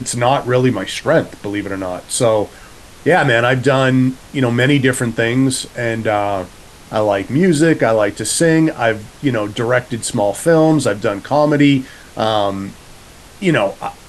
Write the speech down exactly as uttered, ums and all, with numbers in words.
it's not really my strength, believe it or not. So yeah, man, I've done, you know, many different things, and uh, I like music. I like to sing. I've, you know, directed small films. I've done comedy. Um, you know,